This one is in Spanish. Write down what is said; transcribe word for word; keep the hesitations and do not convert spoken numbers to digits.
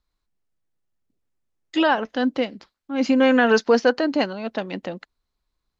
Claro, te entiendo. No, y si no hay una respuesta, te entiendo. Yo también tengo que